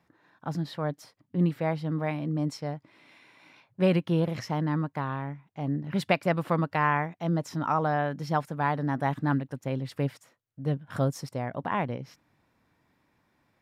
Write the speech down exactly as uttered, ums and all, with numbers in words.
Als een soort universum waarin mensen wederkerig zijn naar elkaar. En respect hebben voor elkaar. En met z'n allen dezelfde waarden nadragen. Namelijk dat Taylor Swift de grootste ster op aarde is.